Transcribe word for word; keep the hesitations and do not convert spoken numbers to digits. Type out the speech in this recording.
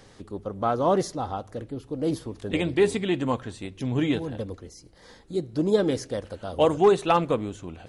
के ऊपर बाज़ और इस्लाहात करके उसको नई सूरत, लेकिन बेसिकली डेमोक्रेसी, जमहूरियत है, डेमोक्रेसी, ये दुनिया में इसका इर्तिकाब, और वो इस्लाम का भी उसूल है।